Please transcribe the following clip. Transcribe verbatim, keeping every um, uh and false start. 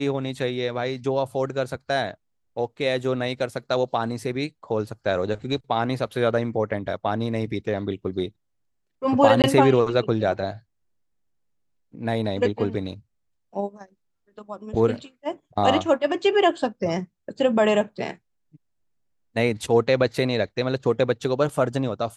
होनी चाहिए भाई। जो अफोर्ड कर सकता है ओके है, जो नहीं कर सकता वो पानी से भी खोल सकता है रोजा, क्योंकि पानी सबसे ज्यादा इंपॉर्टेंट है। पानी नहीं पीते हम बिल्कुल भी, तुम तो पूरे पानी दिन से भी पानी नहीं रोजा खुल पीते हो? जाता है। नहीं नहीं, पूरे बिल्कुल दिन? भी नहीं। ओ भाई, ये तो बहुत मुश्किल पूरे चीज है। और ये हाँ। छोटे बच्चे भी रख सकते हैं, सिर्फ बड़े रखते हैं? नहीं, छोटे बच्चे नहीं रखते, मतलब छोटे बच्चे के ऊपर फर्ज नहीं होता,